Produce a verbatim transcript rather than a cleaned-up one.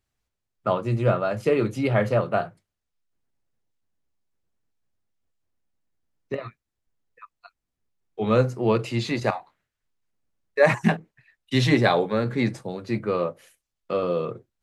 脑筋急转弯，先有鸡还是先有蛋？先有我们我提示一下，提示一下，我们可以从这个呃